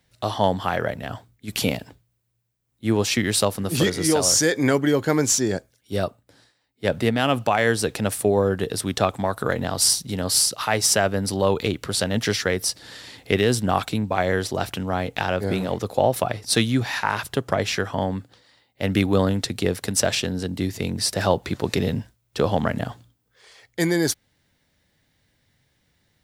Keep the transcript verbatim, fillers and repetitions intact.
a home high right now. You can't. You will shoot yourself in the foot you, as a you'll seller. You'll sit and nobody will come and see it. Yep. Yep. The amount of buyers that can afford, as we talk market right now, you know, high sevens, low eight percent interest rates, it is knocking buyers left and right out of yeah. being able to qualify. So you have to price your home and be willing to give concessions and do things to help people get into a home right now. And then as